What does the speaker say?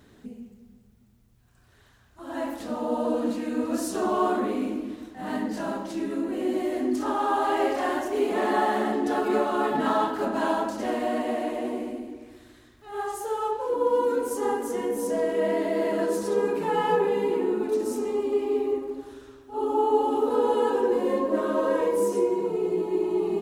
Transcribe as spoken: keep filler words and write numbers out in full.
I've told you a story and tucked you in tight at the end of your knockabout day. As the moon sets its sails to carry you to sleep over the midnight sea.